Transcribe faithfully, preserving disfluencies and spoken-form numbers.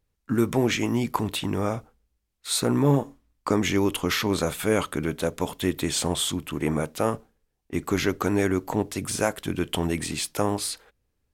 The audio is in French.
Le bon génie continua. « Seulement, comme j'ai autre chose à faire que de t'apporter tes cent sous tous les matins, et que je connais le compte exact de ton existence,